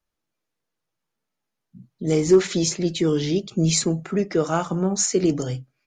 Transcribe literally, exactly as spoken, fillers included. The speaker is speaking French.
Les offices liturgiques n'y sont plus que rarement célébrés.